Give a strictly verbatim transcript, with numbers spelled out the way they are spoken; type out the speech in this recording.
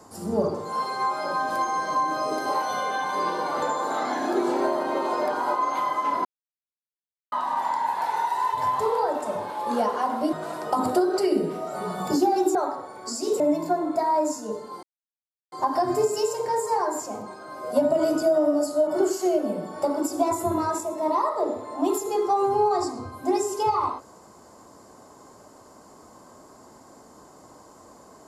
Вот. Кто это? Я Арби. А кто ты? Я Идёк, житель фантазии. А как ты здесь оказался? Я полетела на свое крушение. Так у тебя сломался корабль? Мы тебе поможем, друзья.